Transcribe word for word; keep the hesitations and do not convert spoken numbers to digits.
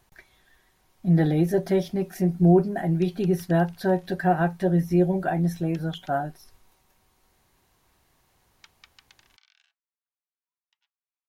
In der Lasertechnik sind Moden ein wichtiges Werkzeug zur Charakterisierung eines Laserstrahls.